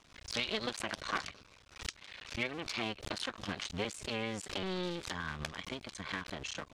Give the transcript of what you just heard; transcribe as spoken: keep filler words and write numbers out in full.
So it looks like a pie. You're going to take a circle punch. This is a, um, I think it's a half inch circle